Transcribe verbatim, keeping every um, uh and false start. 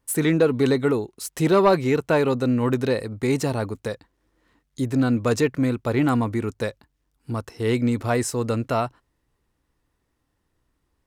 Cylinder ಬೆಲೆಗಳು ಸ್ಥಿರವಾಗ್ ಏರ್ತಾ ಇರೋದನ್ ನೋಡಿದ್ರೆ ಬೇಜಾರಾಗುತ್ತೆ. ಇದ್ ನನ್ ಬಜೆಟ್ ಮೇಲ್ ಪರಿಣಾಮ ಬೀರುತ್ತೆ ಮತ್ ಹೇಗ್ ನಿಭಾಯಿಸೋದ್ ಅಂತ